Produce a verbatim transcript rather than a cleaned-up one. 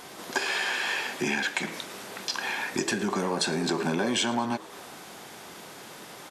Իհարկե, եթե դուք կարողացար ինձ օգնել այն ժամանակ,